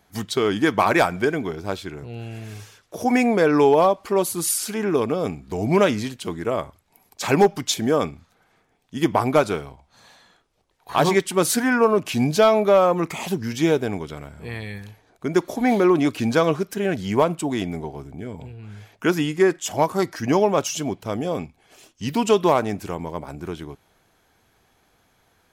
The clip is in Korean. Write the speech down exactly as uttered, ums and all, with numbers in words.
붙여요. 이게 말이 안 되는 거예요, 사실은. 음. 코믹 멜로와 플러스 스릴러는 너무나 이질적이라 잘못 붙이면 이게 망가져요. 그럼... 아시겠지만 스릴러는 긴장감을 계속 유지해야 되는 거잖아요. 예. 근데 코믹 멜로는 이거 긴장을 흐트리는 이완 쪽에 있는 거거든요. 음. 그래서 이게 정확하게 균형을 맞추지 못하면 이도저도 아닌 드라마가 만들어지거든요.